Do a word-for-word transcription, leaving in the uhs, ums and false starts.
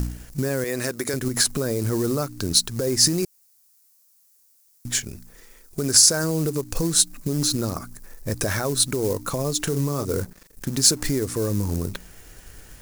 Marion had begun to explain her reluctance to base any action when the sound of a postman's knock at the house door caused her mother to disappear for a moment.